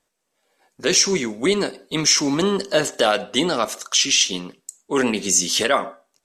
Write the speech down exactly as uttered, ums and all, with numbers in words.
D acu yewwin imcumen ad d-ɛeddin ɣef teqcicin, ur negzi kra.